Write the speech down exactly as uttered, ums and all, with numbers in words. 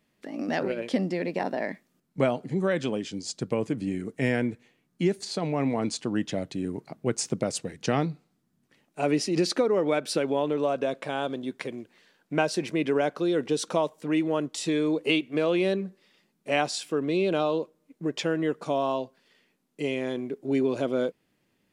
thing that right. we can do together. Well, congratulations to both of you. And if someone wants to reach out to you, what's the best way? John? Obviously, just go to our website, wallner law dot com, and you can message me directly or just call three one two, eight million, ask for me, and I'll return your call, and we will have a